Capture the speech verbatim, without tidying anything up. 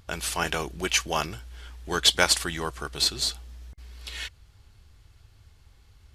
and find out which one works best for your purposes.